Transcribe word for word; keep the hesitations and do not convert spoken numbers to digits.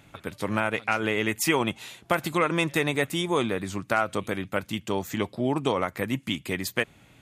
per tornare alle elezioni. Particolarmente negativo il risultato per il partito filocurdo, l'H D P, che rispetto